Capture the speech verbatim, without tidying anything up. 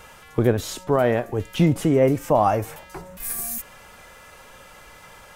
We're going to spray it with G T eighty-five.